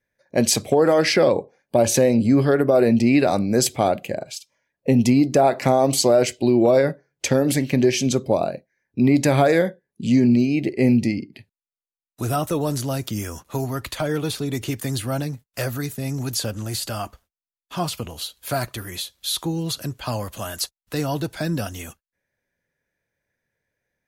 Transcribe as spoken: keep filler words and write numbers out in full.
And support our show by saying you heard about Indeed on this podcast. Indeed.com slash Blue Wire. Terms and conditions apply. Need to hire? You need Indeed. Without the ones like you, who work tirelessly to keep things running, everything would suddenly stop. Hospitals, factories, schools, and power plants, they all depend on you.